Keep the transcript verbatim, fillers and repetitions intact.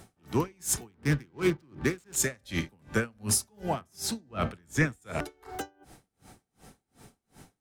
dois oito oito um sete. Contamos com a sua presença.